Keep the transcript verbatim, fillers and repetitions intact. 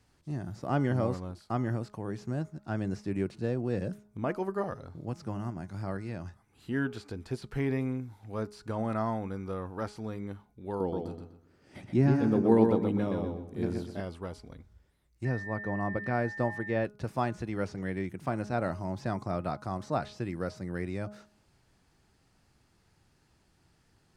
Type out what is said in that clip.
Yeah, so I'm your More host. I'm your host, Corey Smith. I'm in the studio today with Michael Vergara. What's going on, Michael? How are you? Here just anticipating what's going on in the wrestling world. Yeah. In the, in the world, world that we know, know is yes. as wrestling. Yeah, there's a lot going on. But guys, don't forget to find City Wrestling Radio. You can find us at our home, soundcloud.com slash City Wrestling Radio.